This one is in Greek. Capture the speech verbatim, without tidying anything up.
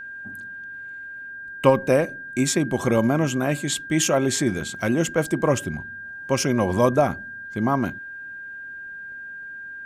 τότε είσαι υποχρεωμένος να έχεις πίσω αλυσίδες. Αλλιώς πέφτει πρόστιμο. Πόσο είναι, ογδόντα, θυμάμαι.